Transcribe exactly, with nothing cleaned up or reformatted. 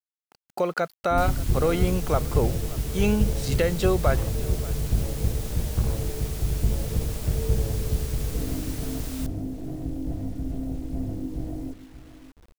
कलकाता रयिं क्लाबखौ इं जिदाइनजौ बाजि